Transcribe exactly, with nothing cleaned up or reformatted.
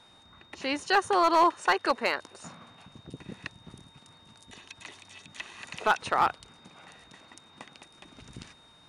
She's just a little psycho pants. That trot.